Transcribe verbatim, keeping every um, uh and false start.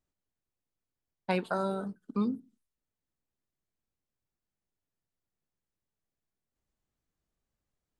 هيبقى مم.